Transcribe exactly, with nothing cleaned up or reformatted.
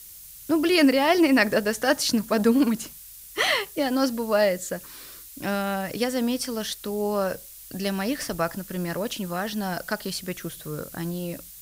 Ну, блин, реально иногда достаточно подумать, и оно сбывается. Я заметила, что для моих собак, например, очень важно, как я себя чувствую. Они